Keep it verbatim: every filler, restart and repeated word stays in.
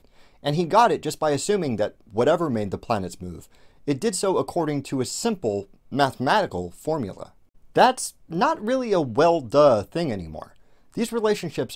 And he got it just by assuming that whatever made the planets move, it did so according to a simple mathematical formula. That's not really a well-duh thing anymore. These relationships